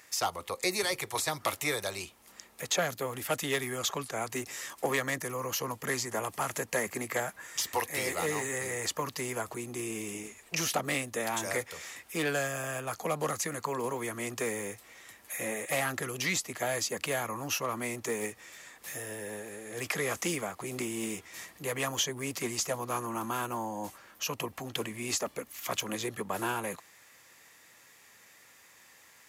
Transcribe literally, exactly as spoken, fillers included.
sabato, e direi che possiamo partire da lì. E certo, difatti ieri vi ho ascoltati, ovviamente loro sono presi dalla parte tecnica sportiva, e, no? e sportiva, quindi giustamente anche certo. il, la collaborazione con loro ovviamente è, è anche logistica, eh, sia chiaro, non solamente eh, ricreativa, quindi li abbiamo seguiti e gli stiamo dando una mano sotto il punto di vista, per, faccio un esempio banale,